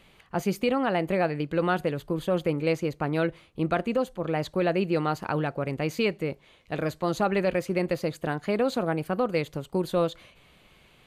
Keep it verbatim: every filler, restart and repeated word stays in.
Asistieron a la entrega de diplomas de los cursos de inglés y español impartidos por la Escuela de Idiomas Aula cuarenta y siete. El responsable de residentes extranjeros, organizador de estos cursos,